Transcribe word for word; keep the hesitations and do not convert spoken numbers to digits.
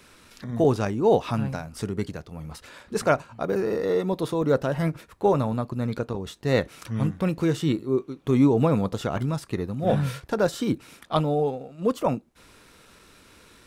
功罪を判断するべきだと思います、はい、ですから安倍元総理は大変不幸なお亡くなり方をして本当に悔しいという思いも私はありますけれども、うん、ただしあのもちろん